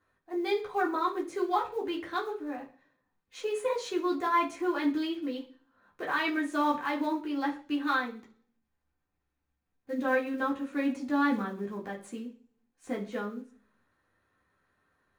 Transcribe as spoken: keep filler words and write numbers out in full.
And then poor Mamma too, what will become of her? She says she will die too and leave me, but I am resolved I won't be left behind." "And are you not afraid to die, my little Betsy?" said Jones.